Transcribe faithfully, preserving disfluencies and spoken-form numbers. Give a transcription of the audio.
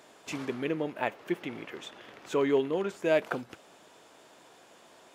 reaching the minimum at fifty meters. So you'll notice that comp